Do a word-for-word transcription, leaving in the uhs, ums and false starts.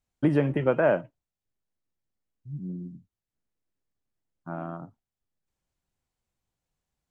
जंग थी पता है। हम्म, हाँ।